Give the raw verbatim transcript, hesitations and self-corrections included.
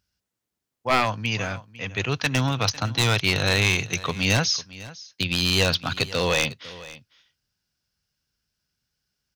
Wow, mira, en Perú tenemos bastante variedad de, de comidas, divididas más que todo en